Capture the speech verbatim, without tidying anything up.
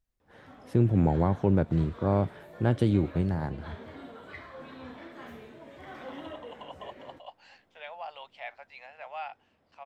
ซึ่งผมมองว่าคนแบบนี้ก็น่าจะอยู่ไม่นานครับแสดงว่าวาโลแคนเขาจริงนะแสดงว่าเขา